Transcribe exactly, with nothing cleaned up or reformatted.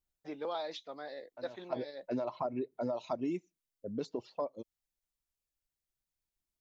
اللي هو قشطه ما- ده انا فيلم. الحر... انا الحر... انا الحريف لبسته في